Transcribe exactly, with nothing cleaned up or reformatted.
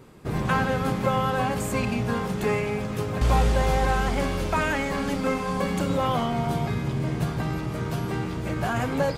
I never thought I'd see the day. I thought that I had finally moved along, and I had let